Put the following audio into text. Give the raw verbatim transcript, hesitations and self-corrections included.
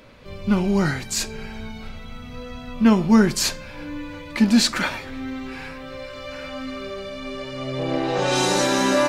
No words, no words can describe.